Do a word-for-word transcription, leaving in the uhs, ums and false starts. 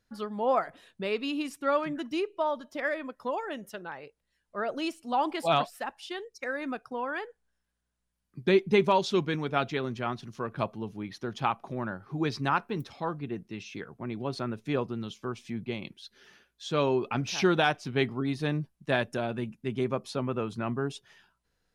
or more. Maybe he's throwing the deep ball to Terry McLaurin tonight, or at least longest well, reception, Terry McLaurin. They, they've also been without Jalen Johnson for a couple of weeks, their top corner, who has not been targeted this year when he was on the field in those first few games. So I'm okay. sure that's a big reason that uh, they, they gave up some of those numbers.